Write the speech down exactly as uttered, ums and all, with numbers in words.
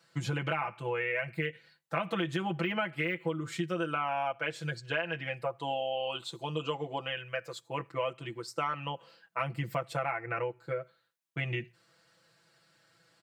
più celebrato, e anche tra l'altro leggevo prima che con l'uscita della patch Next Gen è diventato il secondo gioco con il metascore più alto di quest'anno, anche in faccia a Ragnarok, quindi